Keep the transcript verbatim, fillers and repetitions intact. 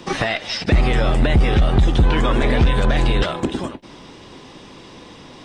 Facts. Back it up, back it up. Two, two, three, gon' make a nigga back it up.